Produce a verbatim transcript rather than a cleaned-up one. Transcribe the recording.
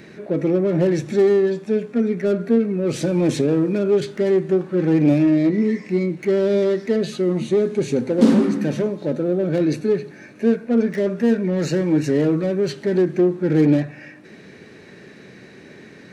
Quatre evangelis tristes, predicantes, mosemos una descarito que reina mi quinca, que son siete, siete evangelistas son, cuatro evangelis tres, tres predicantes, mosemos una descarito que reina